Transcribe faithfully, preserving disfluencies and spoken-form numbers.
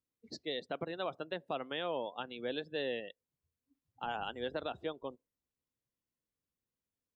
es que está perdiendo bastante farmeo a niveles de a, a niveles de relación con